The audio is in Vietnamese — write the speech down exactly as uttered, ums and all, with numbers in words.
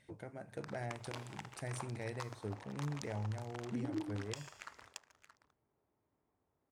của các bạn cấp ba trông trai xinh gái đẹp rồi cũng đèo nhau đi học về ấy.